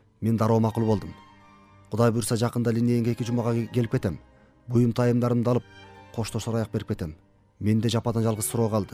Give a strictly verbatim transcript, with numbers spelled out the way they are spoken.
Мен дароо макул болдум. Кудай буйрса жакында линейинге эки жумага келип кетем. Буюм тайымдарымды алып, коштошор аяк берип кетем. Менде жападан жалгыз суроо калды.